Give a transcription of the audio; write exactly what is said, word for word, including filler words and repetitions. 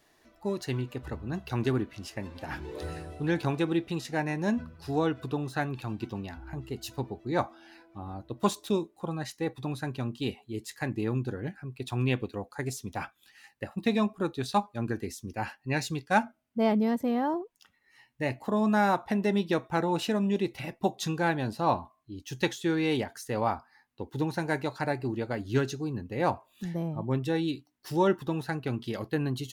쉽고 재미있게 풀어보는 경제브리핑 시간입니다. 오늘 경제브리핑 시간에는 구월 부동산 경기 동향 함께 짚어보고요. 어, 또 포스트 코로나 시대 부동산 경기에 예측한 내용들을 함께 정리해 보도록 하겠습니다. 네, 홍태경 프로듀서 연결돼 있습니다. 안녕하십니까? 네, 안녕하세요. 네, 코로나 팬데믹 여파로 실업률이 대폭 증가하면서 이 주택 수요의 약세와 또 부동산 가격 하락의 우려가 이어지고 있는데요. 네. 어, 먼저 이 구월 부동산 경기 어땠는지